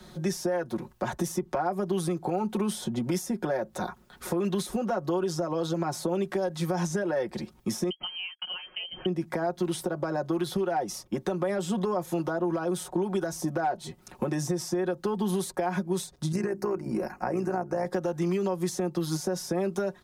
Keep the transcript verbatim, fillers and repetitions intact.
de Cedro participava dos encontros de bicicleta. Foi um dos fundadores da loja maçônica de Várzea Alegre e sempre o Sindicato dos Trabalhadores Rurais, e também ajudou a fundar o Lions Clube da cidade, onde exercera todos os cargos de diretoria. Ainda na década de mil novecentos e sessenta,